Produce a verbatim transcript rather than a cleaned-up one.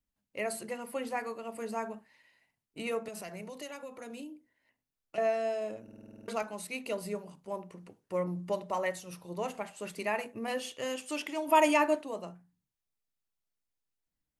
Era só garrafões de água, garrafões de água. E eu pensei, nem vou ter água para mim. Ah, mas lá consegui que eles iam repondo, por, por- pondo paletes nos corredores para as pessoas tirarem, mas as pessoas queriam levar a água toda.